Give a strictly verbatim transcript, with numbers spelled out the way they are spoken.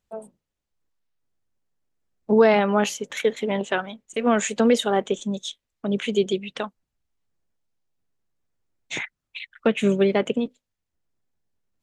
Ouais, moi, je sais très très bien le fermer. C'est bon, je suis tombée sur la technique. On n'est plus des débutants. Pourquoi tu veux voler la technique?